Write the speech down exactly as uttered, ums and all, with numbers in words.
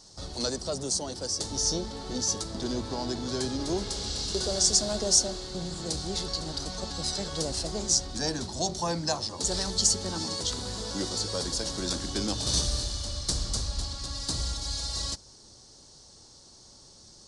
On a des traces de sang effacées ici et ici. Tenez au courant dès que vous avez du nouveau. Vous connaissez son magasin. Vous nous voyez, j'étais notre propre frère de la falaise. Vous avez de gros problèmes d'argent. Vous avez anticipé la mort déjà. Oui, enfin c'est pas avec ça que je peux les inculper de meurtre.